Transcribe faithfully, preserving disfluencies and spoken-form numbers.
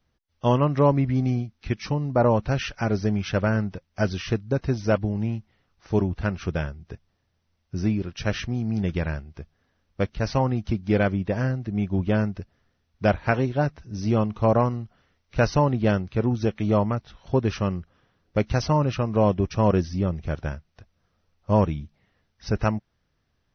آنان را می‌بینی که چون بر آتش عرضه می‌شوند از شدت زبونی فروتن شدند، زیر چشمی می‌نگرند و کسانی که گرویده‌اند می‌گویند در حقیقت زیانکاران کسانی اند که روز قیامت خودشان و کسانشان را دچار زیان کردند. آری ستم